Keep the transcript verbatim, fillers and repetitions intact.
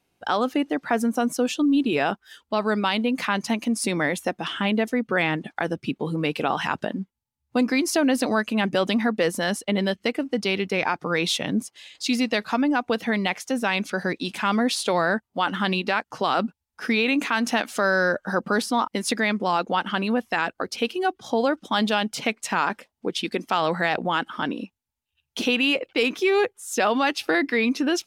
elevate their presence on social media while reminding content consumers that behind every brand are the people who make it all happen. When Greenstone isn't working on building her business and in the thick of the day-to-day operations, she's either coming up with her next design for her e-commerce store, want honey dot club, creating content for her personal Instagram blog, Want Honey With That, or taking a polar plunge on TikTok, which you can follow her at Want Honey. Katie, thank you so much for agreeing to this